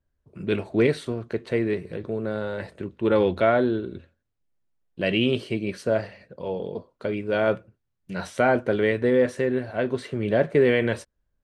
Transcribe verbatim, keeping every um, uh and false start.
de los huesos, ¿cachai? De alguna estructura vocal, laringe quizás, o cavidad nasal, tal vez debe ser algo similar que deben hacer.